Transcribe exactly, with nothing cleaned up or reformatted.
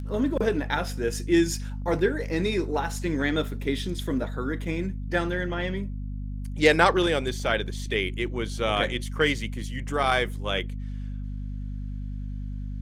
let me go ahead and ask this: Is are there any lasting ramifications from the hurricane down there in Miami? Yeah, not really on this side of the state. It was uh, okay. It's crazy because you drive like